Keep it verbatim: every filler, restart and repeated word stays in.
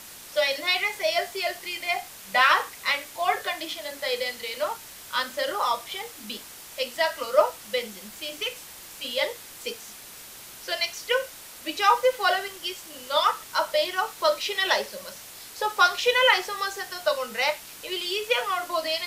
So ಎನ್ಹೈಡ್ರಸ್ A L C L three ಇದೆ, dark and cold condition ಅಂತ ಇದೆ ಅಂದ್ರೆ ಏನು? Answer option B, ಹೆಕ್ಸಾಕ್ಲೋರೋಬೆಂಜಿನ್ C six C L six. So next, which of the following is not a pair of functional isomers? So functional isomers ಅಂತ ತಗೊಂಡ್ರೆ ನೀವು ಇಲ್ಲಿ ಈಸಿಯಾಗಿ ನೋಡ್ಬೋದು ಏನಂತ